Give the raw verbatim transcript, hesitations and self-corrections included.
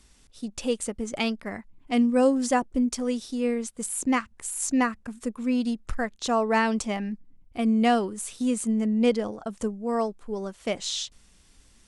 He takes up his anchor and rows up until he hears the smack, smack of the greedy perch all round him, and knows he is in the middle of the whirlpool of fish.